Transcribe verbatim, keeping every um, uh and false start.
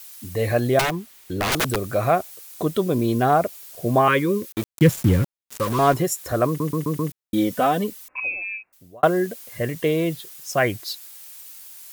देहल्यां लालदुर्गः, कुतुबमीनार्, हुमायूँ इत्यस्य समाधिस्थलम् एतानि world heritage sites